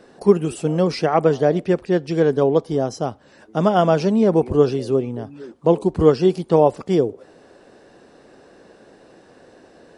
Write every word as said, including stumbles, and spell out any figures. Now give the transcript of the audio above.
کورد و سوننە و شیعە بەشداری پێ بکرێت جگە لە دەوڵەتی یاسا. ئەمە ئاماژە نییە بۆ پرۆژەی زۆرینە، بەڵکو پرۆژەیەکی تەوافقیە و